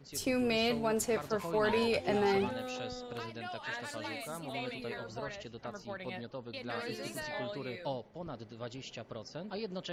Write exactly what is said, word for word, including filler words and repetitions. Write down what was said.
Two mid, one's hit for forty, and then... przez prezydenta Krzysztofa Żuka. Mówimy tutaj o wzroście dotacji podmiotowych dla instytucji kultury o ponad dwadzieścia procent, a jednocześnie